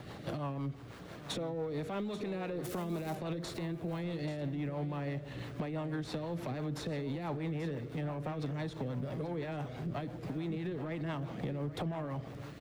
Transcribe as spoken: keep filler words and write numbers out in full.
Um, so if I'm looking at it from an athletic standpoint and, you know, my my younger self, I would say, yeah, we need it. You know, if I was in high school, I'd be like, oh, yeah, I, we need it right now, you know, tomorrow.